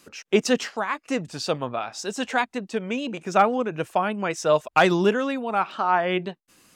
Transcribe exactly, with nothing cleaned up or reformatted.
It's attractive to some of us. It's attractive to me because I want to define myself. I literally want to hide